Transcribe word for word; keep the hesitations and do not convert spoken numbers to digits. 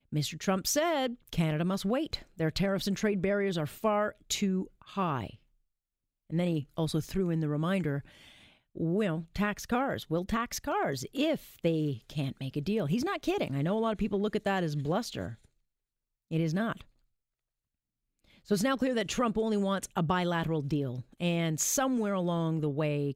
Mister Trump said Canada must wait. Their tariffs and trade barriers are far too high. And then he also threw in the reminder, well, tax cars. We'll tax cars if they can't make a deal. He's not kidding. I know a lot of people look at that as bluster. It is not. So it's now clear that Trump only wants a bilateral deal. And somewhere along the way,